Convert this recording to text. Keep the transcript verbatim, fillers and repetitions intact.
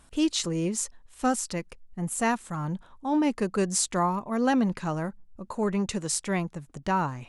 Peach leaves, fustic, and saffron all make a good straw or lemon color according to the strength of the dye.